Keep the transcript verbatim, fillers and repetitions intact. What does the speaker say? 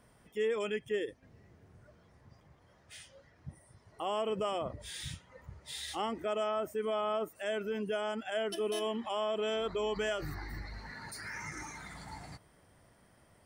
on iki. Ağrı'da, Ankara, Sivas, Erzincan, Erzurum, Ağrı, Doğu Beyazıt.